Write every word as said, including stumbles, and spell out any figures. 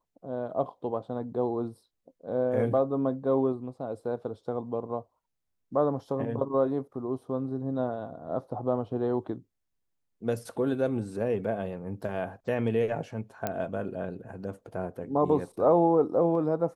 آه، اخطب عشان اتجوز. آه، حلو. بعد ما اتجوز مثلا اسافر اشتغل بره. بعد ما اشتغل حلو. بره اجيب فلوس وانزل هنا افتح بقى مشاريع وكده. بس كل ده مش ازاي بقى؟ يعني انت هتعمل ايه عشان تحقق بقى ال- الاهداف بتاعتك ما بص، ديت؟ اول اول هدف